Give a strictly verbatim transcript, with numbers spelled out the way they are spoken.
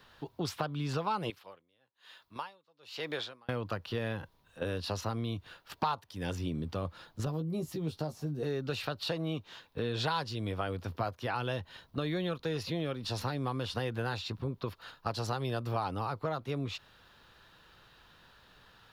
ustabilizowanej formie, mają to do siebie, że mają takie e, czasami wpadki, nazwijmy to. Zawodnicy już tacy e, doświadczeni e, rzadziej miewają te wpadki, ale no junior to jest junior i czasami ma mecz na jedenaście punktów, a czasami na dwa. No akurat jemu się